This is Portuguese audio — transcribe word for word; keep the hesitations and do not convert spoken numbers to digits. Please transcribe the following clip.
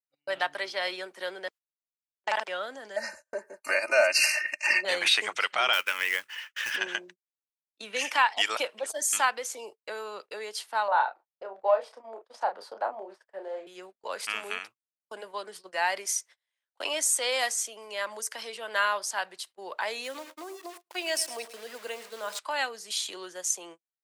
Vai dar pra já ir entrando na Ariana, né? Verdade. Eu chego preparada, amiga. Sim. E vem cá, é porque você hum. sabe, assim, eu, eu ia te falar, eu gosto muito, sabe, eu sou da música, né? E eu gosto uhum. muito, quando eu vou nos lugares, conhecer, assim, a música regional, sabe? Tipo, aí eu não, não, não conheço muito no Rio Grande do Norte. Qual é os estilos, assim,